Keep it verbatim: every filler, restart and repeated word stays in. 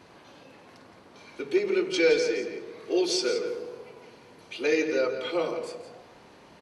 The people of Jersey also played their part